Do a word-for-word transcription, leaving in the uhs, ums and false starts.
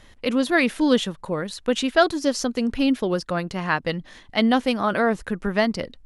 It was very foolish, of course, but she felt as if something painful was going to happen, and nothing on earth could prevent it.